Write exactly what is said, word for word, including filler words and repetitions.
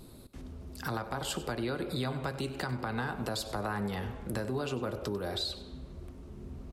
A la part superior hi ha un petit campanar d'espadanya, de dues obertures.